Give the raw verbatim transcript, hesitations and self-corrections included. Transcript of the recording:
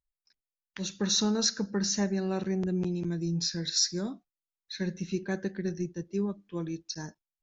Les persones que percebin la renda mínima d'inserció, certificat acreditatiu actualitzat.